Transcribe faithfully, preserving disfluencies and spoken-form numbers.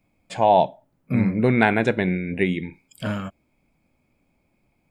ชอบอืมรุ่นนั้นน่าจะเป็น Dream อ่า